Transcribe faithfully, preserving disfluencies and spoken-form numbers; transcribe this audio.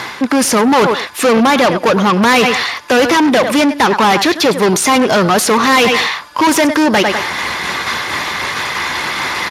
Cư số một, phường Mai Động, quận Hoàng Mai, tới thăm động viên tặng quà chốt trực vùng xanh ở ngõ số hai, khu dân cư Bạch